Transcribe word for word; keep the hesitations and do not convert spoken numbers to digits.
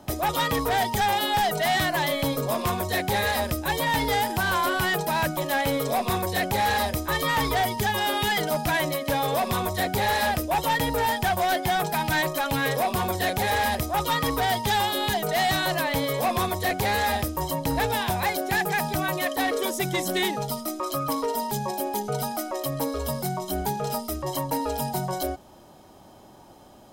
Wabani pejo bearai Omam teker Ayaye hai pakinai Omam teker Ayaye jai lukai ni jo Omam teker Wabani pejo bojo kangai kangai Omam teker Wabani pejo bearai Omam teker Eba ai chaka kiwangia tatu sixteen